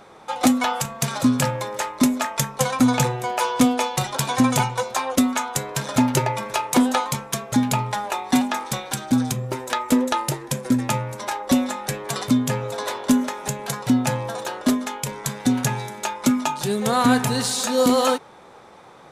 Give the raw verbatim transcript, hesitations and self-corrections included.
جماعة الشوق